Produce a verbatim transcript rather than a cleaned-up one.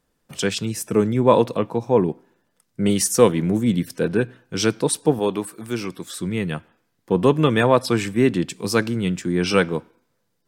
Wcześniej stroniła od alkoholu. Miejscowi mówili wtedy, że to z powodów wyrzutów sumienia. Podobno miała coś wiedzieć o zaginięciu Jerzego.